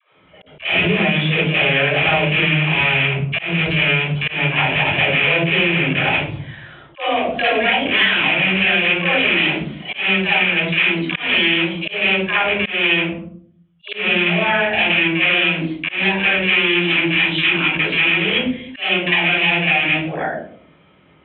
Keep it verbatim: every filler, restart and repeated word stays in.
And I just sit there helping on engineering and how that has worked in for us. Well, so right now, when we are recording this, and talking about twenty twenty, it is probably even more of a great networking and teaching opportunity than ever has been before.